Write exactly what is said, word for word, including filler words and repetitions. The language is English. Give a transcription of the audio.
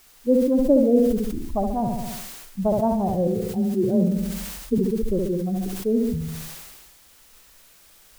which was so late to speak quite out, but that I owe, as you own, to the difficulty of my situation.